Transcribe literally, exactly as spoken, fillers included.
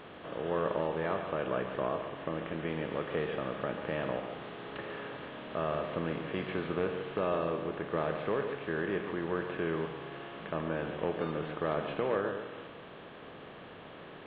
or all the outside lights off from a convenient location on the front panel. Uh, some neat features of this uh, with the garage door security, if we were to come and open this garage door,